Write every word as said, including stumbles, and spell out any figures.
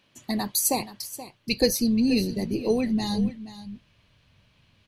and upset because he knew that the old man